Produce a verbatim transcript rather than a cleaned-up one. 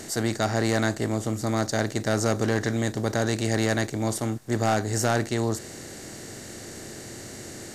सभी का हरियाणा के मौसम समाचार की ताज़ा बुलेटिन में। तो बता दें कि हरियाणा के मौसम विभाग हिसार की ओर